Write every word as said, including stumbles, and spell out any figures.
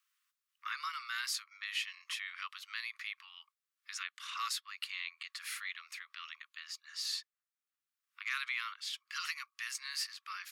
I'm on a massive mission to help as many people as I possibly can get to freedom through building a business. I gotta be honest, building a business is by